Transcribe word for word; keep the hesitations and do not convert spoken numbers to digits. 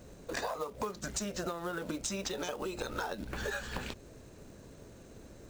The books the teachers don't really be teaching that week or nothing.